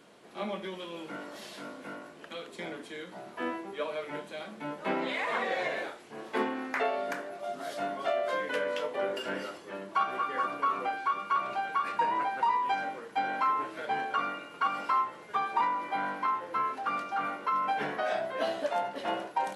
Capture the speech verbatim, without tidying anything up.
I'm going to do a little, another tune or two. Y'all having a good time? Yeah!